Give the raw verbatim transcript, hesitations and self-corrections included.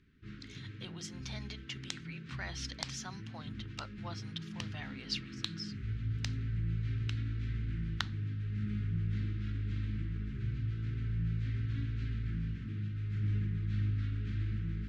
It was intended to be repressed at some point, but wasn't for various reasons.